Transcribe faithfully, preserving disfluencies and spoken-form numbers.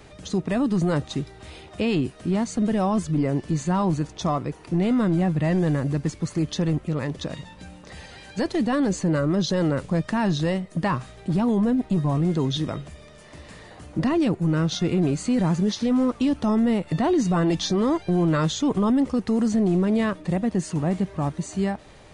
što u prevodu znači: ej, ja sam bre ozbiljan i zauzet čovek, nemam ja vremena da besposličarim i lenčarim. Zato je danas sa nama žena koja kaže: da, ja umem i volim da uživam. Dalje u našoj emisiji razmišljamo i o tome da li zvanično u našu nomenklaturu zanimanja treba da se uvede profesija